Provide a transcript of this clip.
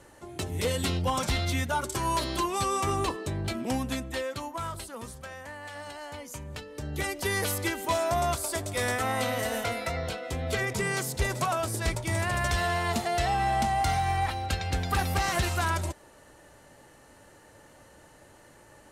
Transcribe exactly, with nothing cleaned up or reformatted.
Ele pode te dar tudo, o mundo inteiro aos seus pés. Quem diz que você quer? Quem diz que você quer? Prefere dar